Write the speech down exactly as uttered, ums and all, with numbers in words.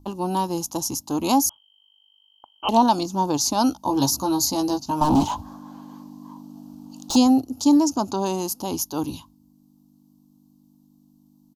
alguna de estas historias era la misma versión o las conocían de otra manera. ¿Quién, quién les contó esta historia?